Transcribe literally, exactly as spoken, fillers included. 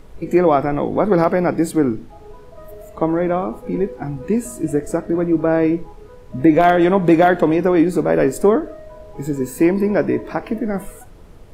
ethyl water now. What will happen is this will come right off, peel it, and this is exactly what you buy Big R, you know Big R tomato we used to buy at the store? This is the same thing that they pack it in a